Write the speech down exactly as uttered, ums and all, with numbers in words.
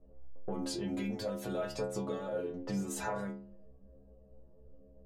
Und im Gegenteil, vielleicht hat sogar äh, dieses Charakter